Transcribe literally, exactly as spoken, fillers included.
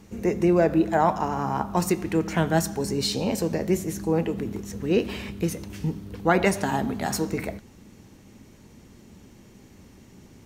They, they will be around uh, occipital transverse position, so that this is going to be this way. It's widest diameter, so they can